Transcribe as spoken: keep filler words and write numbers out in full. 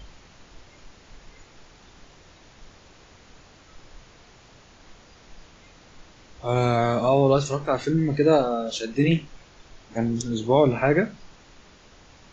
اه آه والله اتفرجت على فيلم كده شدني، كان من اسبوع ولا حاجه.